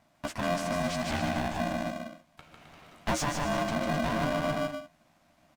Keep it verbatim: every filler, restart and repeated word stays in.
Afghanistan.